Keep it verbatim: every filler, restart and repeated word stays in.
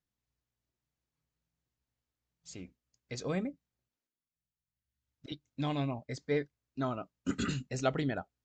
Sí. ¿Es O M? Y- No, no, no. Es P. No, no. Es la primera.